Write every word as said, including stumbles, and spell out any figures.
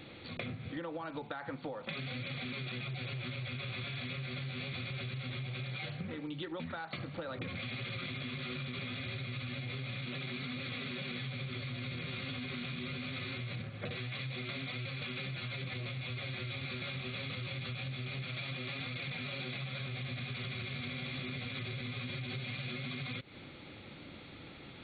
you're going to want to go back and forth. Okay, when you get real fast, you can play like this.